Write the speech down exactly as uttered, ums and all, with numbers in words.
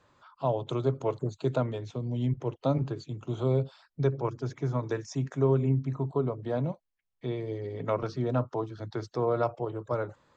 a otros deportes que también son muy importantes, incluso de- deportes que son del ciclo olímpico colombiano, eh, no reciben apoyos, entonces todo el apoyo para el